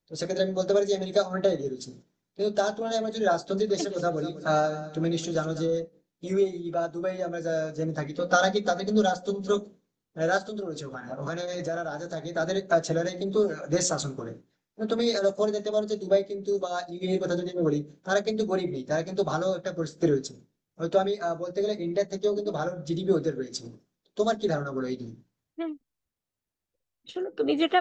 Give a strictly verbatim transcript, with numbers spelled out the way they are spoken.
তো সেক্ষেত্রে আমি বলতে পারি যে আমেরিকা অনেকটা এগিয়ে রয়েছে। কিন্তু তার তুলনায় আমরা যদি রাজতন্ত্রী দেশের কথা বলি, আহ তুমি নিশ্চয়ই জানো যে ইউএই বা দুবাই আমরা জেনে থাকি, তো তারা কি তাদের কিন্তু রাজতন্ত্র রাজতন্ত্র রয়েছে ওখানে। ওখানে যারা রাজা থাকে তাদের ছেলেরাই কিন্তু দেশ শাসন করে। তুমি লক্ষ্য করে দেখতে পারো যে দুবাই কিন্তু বা ইউএই এর কথা যদি আমি বলি, তারা কিন্তু গরিব নেই, তারা কিন্তু ভালো একটা পরিস্থিতি রয়েছে। হয়তো আমি বলতে গেলে ইন্ডিয়ার থেকেও কিন্তু ভালো জিডিপি ওদের রয়েছে। তোমার কি ধারণা বলো এই নিয়ে? আসলে তুমি যেটা